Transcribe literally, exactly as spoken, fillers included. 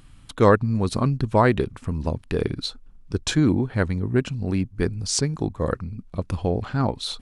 garden was undivided from Loveday's, the two having originally been the single garden of the whole house.